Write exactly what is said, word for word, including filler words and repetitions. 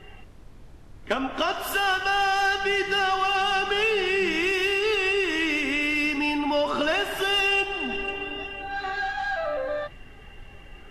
كم قد سما بدوامه من مخلص